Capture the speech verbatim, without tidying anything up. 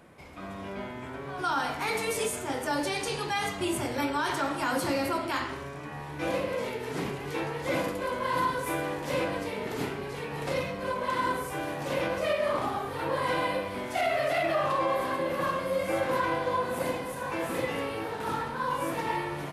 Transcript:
來 Andrew Sister 就將 Jingle Bells 變成另外一種有趣嘅風格。